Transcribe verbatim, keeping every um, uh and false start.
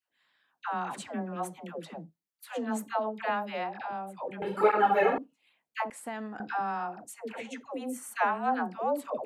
a v čem je vlastně dobře. Což nastalo právě v období koronaviru, tak jsem si trošičku víc sáhla na to, co